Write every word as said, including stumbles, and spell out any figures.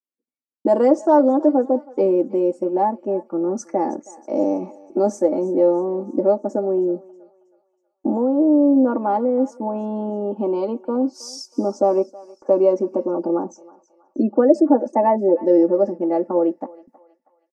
De resto, ¿algún otro juego de, de celular que conozcas? Eh, no sé, yo, yo juego cosas muy, muy normales, muy genéricos. No sabría, sabría decirte con otro más. ¿Y cuál es su juego- saga de, de videojuegos en general favorita?